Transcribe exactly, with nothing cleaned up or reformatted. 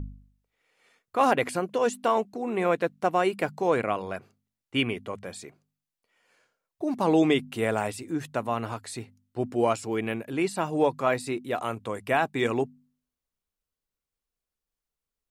Kahdeksantoista on kunnioitettava ikä koiralle, Timi totesi. Kumpa lumikki eläisi yhtä vanhaksi, pupuasuinen Lisa huokaisi ja antoi kääpiölup...